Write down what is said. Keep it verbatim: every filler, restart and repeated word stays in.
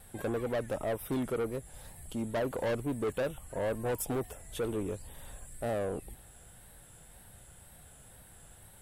करने के बाद आप फील करोगे कि बाइक और भी बेटर और बहुत स्मूथ चल रही है।